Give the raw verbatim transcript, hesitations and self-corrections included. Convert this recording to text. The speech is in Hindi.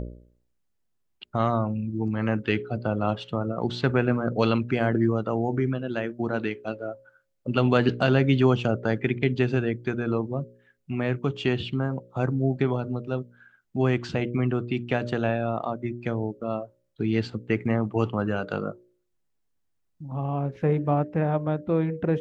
हाँ, वो मैंने देखा था लास्ट वाला। उससे पहले मैं ओलंपियाड भी हुआ था, वो भी मैंने लाइव पूरा देखा था। मतलब वज- अलग ही जोश आता है, क्रिकेट जैसे देखते थे लोग वहाँ। मेरे को चेस में हर मूव के बाद मतलब वो एक्साइटमेंट होती है, क्या चलाया आगे क्या होगा। तो ये सब देखने में बहुत मजा आता था। हाँ सही बात है, हमें तो इंटरेस्ट